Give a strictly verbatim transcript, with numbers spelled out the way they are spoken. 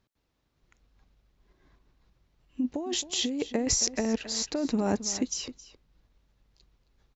бош джи эс эр сто двадцать